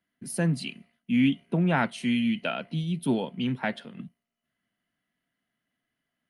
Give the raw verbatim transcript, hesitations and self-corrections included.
三井于东亚区域的第一座名牌城。